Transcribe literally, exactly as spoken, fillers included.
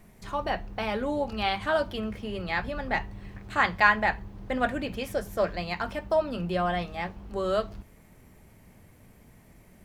ชอบแบบแปรรูปไงถ้าเรากินคลีนเงี้ยพี่มันแบบผ่านการแบบเป็นวัตถุดิบที่สดๆอะไรเงี้ยเอาแค่ต้มอย่างเดียวอะไรเงี้ยเวิร์ก